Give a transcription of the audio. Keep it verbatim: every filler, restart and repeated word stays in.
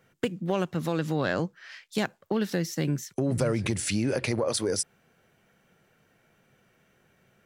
big wallop of olive oil. Yep, all of those things. All very good for you. Okay, what else? What else?